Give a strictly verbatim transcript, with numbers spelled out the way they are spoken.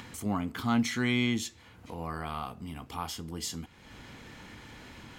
foreign countries or, uh, you know, possibly some